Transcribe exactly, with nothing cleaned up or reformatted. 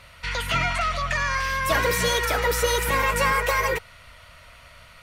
조금씩 조금씩 사라져가는